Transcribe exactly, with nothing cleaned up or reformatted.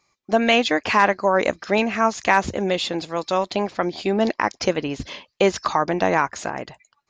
The major category of greenhouse gas emissions resulting from human activities is carbon dioxide.